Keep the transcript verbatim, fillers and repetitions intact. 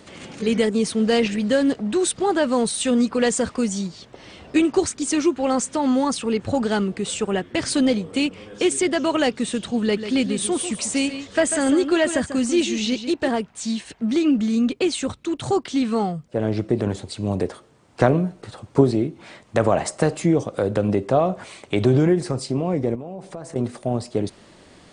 Les derniers sondages lui donnent douze points d'avance sur Nicolas Sarkozy. Une course qui se joue pour l'instant moins sur les programmes que sur la personnalité. Et c'est d'abord là que se trouve la clé de son succès, face à un Nicolas Sarkozy jugé hyperactif, bling-bling et surtout trop clivant. Alain Juppé donne le sentiment d'être calme, d'être posé, d'avoir la stature d'homme d'État et de donner le sentiment également face à une France qui a le...